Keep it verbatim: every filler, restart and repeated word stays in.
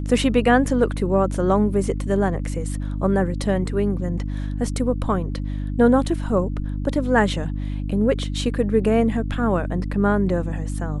So she began to look towards a long visit to the Lennoxes on their return to England as to a point, no not of hope, but of leisure, in which she could regain her power and command over herself.